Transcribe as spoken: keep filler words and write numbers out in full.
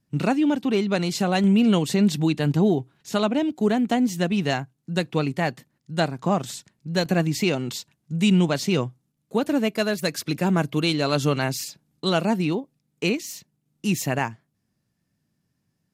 Ràdio Martorell va néixer l'any mil nou-cents vuitanta-u. Celebrem quaranta anys de vida, d'actualitat, de records, de tradicions, d'innovació. Quatre dècades d'explicar Martorell a les ones. La ràdio és i serà.